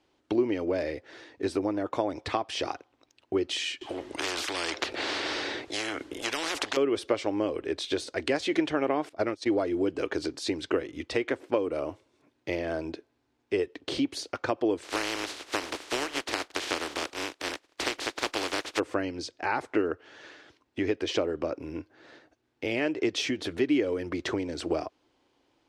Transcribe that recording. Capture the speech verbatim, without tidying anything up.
blew me away is the one they're calling Top Shot, which is like you you don't have to go to a special mode. It's just, I guess you can turn it off. I don't see why you would though, because it seems great. You take a photo and it keeps a couple of frames from before you tap the shutter button, and it takes a couple of extra frames after you hit the shutter button, and it shoots video in between as well.